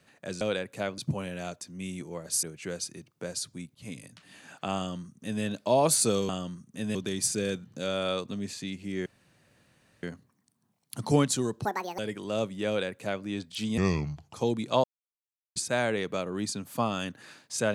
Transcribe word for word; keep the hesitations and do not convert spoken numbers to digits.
as that Calvin's pointed out to me, or I said address it best we can. Um, and then also, um, and then they said, uh, let me see here. According to a report by The Athletic, Love yelled at Cavaliers G M Kobe Altman Saturday about a recent fine, citing